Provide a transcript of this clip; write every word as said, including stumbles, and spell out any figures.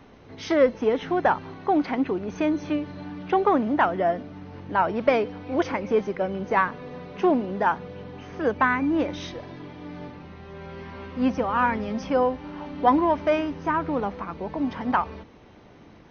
是杰出的共产主义先驱、中共领导人、老一辈无产阶级革命家，著名的四八烈士。一九二二年秋，王若飞加入了法国共产党。